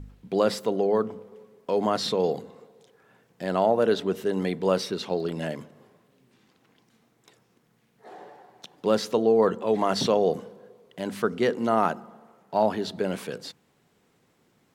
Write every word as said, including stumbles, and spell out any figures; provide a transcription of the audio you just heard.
Bless the Lord, O my soul, and all that is within me, bless his holy name. Bless the Lord, O my soul, and forget not all his benefits,